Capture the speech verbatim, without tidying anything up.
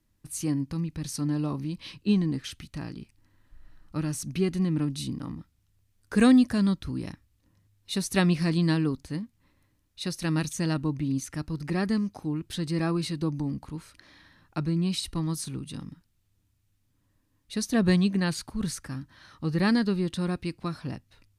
pacjentom i personelowi innych szpitali oraz biednym rodzinom. Kronika notuje: siostra Michalina Luty, siostra Marcela Bobińska pod gradem kul przedzierały się do bunkrów, aby nieść pomoc ludziom. Siostra Benigna Skórska od rana do wieczora piekła chleb.